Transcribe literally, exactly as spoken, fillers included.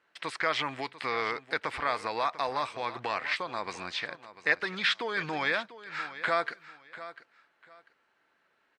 что, скажем, вот э, эта фраза «Аллаху Акбар», что она обозначает? Это не что иное, как